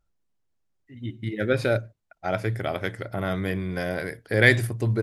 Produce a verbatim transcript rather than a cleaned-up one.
ي- يا باشا، على فكرة على فكرة أنا من آه، قرايتي في الطب